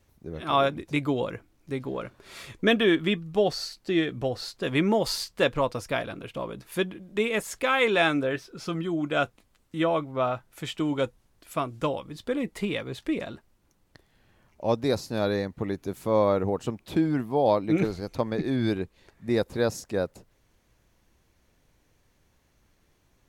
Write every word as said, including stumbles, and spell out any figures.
Det ja, det, det går. Det går. Men du, vi måste ju, måste, vi måste prata Skylanders, David. För det är Skylanders som gjorde att jag bara förstod att fan, David spelar ju tv-spel. Ja, det snöade jag in på lite för hårt. Som tur var lyckades jag ta mig ur det träsket.